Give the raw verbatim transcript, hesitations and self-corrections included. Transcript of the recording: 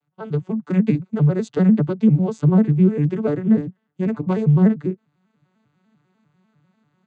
அந்த food critic நம்ம ரெஸ்டாரண்ட்டை பத்தி மோசமா ரிவ்யூ எழுதிருவாருன்னு எனக்கு பயமா இருக்கு.